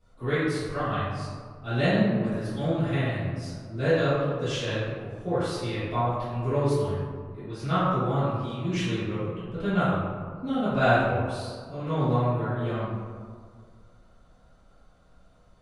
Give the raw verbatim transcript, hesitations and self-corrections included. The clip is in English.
Great surprise, Alen, with his own hands, led out of the shed a horse he had bought in Groznoy. It was not the one he usually rode, but another. Not a bad horse, though no longer young.